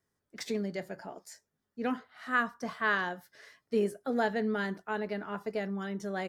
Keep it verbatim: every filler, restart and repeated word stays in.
extremely difficult. You don't have to have these eleven month on again, off again, wanting to like